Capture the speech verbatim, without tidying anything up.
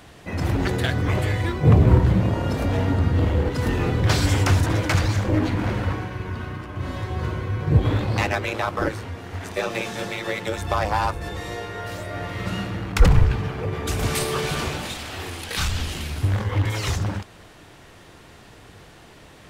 Attack me, Jacob. Enemy numbers still need to be reduced by half.